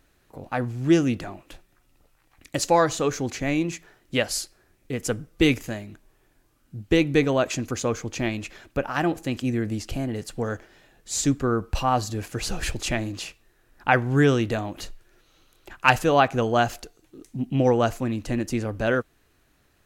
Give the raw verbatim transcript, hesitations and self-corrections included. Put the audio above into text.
I really don't. As far as social change, yes, it's a big thing. Big, big election for social change. But I don't think either of these candidates were super positive for social change. I really don't. I feel like the left, more left-leaning tendencies are better.